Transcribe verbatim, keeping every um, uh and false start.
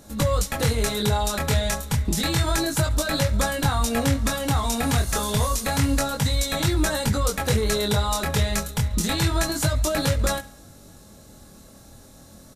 गोते लाके जीवन सफल बनाऊं बनाऊं मैं तो गंगा जी मैं गोते लाके जीवन सफल बन